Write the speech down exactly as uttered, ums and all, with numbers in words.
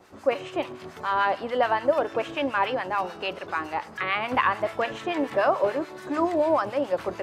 Question இதில் வந்து ஒரு கொஸ்டின் மாதிரி வந்து அவங்க கேட்டிருப்பாங்க. அண்ட் அந்த கொஸ்டினுக்கு ஒரு க்ளூவும் வந்து இங்கே கொடுத்து